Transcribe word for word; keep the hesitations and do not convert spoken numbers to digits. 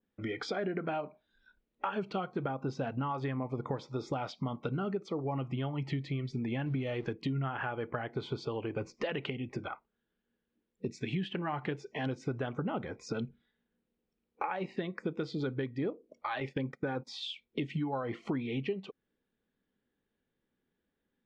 be excited about. I've talked about this ad nauseum over the course of this last month. The Nuggets are one of the only two teams in the N B A that do not have a practice facility that's dedicated to them. It's the Houston Rockets and it's the Denver Nuggets. And I think that this is a big deal. I think that if you are a free agent